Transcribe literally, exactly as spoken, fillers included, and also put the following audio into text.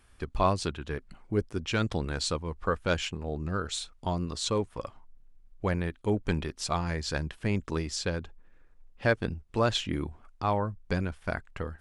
deposited it with the gentleness of a professional nurse on the sofa, when it opened its eyes and faintly said, "Heaven bless you, our benefactor."